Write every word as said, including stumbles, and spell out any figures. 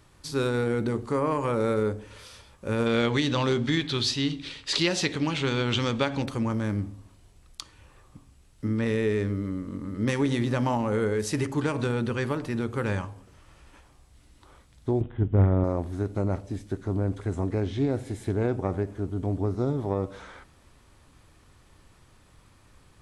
De corps, euh, euh, oui, dans le but aussi. Ce qu'il y a, c'est que moi, je, je me bats contre moi-même. Mais, mais oui, évidemment, euh, c'est des couleurs de, de révolte et de colère. Donc, ben, vous êtes un artiste quand même très engagé, assez célèbre, avec de nombreuses œuvres.